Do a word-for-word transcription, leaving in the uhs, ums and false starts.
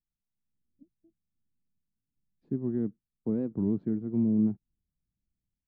Sí, porque puede producirse como una